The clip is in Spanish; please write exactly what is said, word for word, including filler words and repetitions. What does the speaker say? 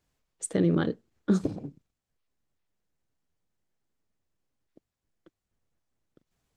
este animal.